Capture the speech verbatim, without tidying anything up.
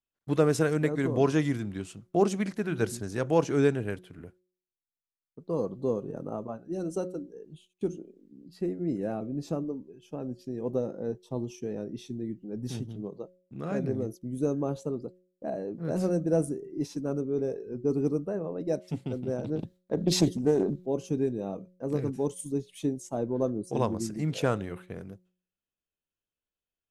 Bu da mesela örnek Ya veriyorum, doğru. borca girdim diyorsun. Borcu birlikte de Hı hı. ödersiniz ya. Borç ödenir her türlü. Doğru doğru yani abi. Aynen. Yani zaten e, şükür şey mi ya abi, nişanlım şu an için iyi. O da e, çalışıyor yani, işinde gücünde, Hı diş hı. hekimi o da. Aynen. Kendi mühendisliği. Güzel maaşlarımız var. Yani ben Evet. hani biraz işin hani böyle gırgırındayım ama gerçekten de yani e, bir şekilde borç ödeniyor abi. Ya zaten Evet. borçsuz da hiçbir şeyin sahibi olamıyor senin Olamazsın. dediğin gibi yani. İmkanı yok yani.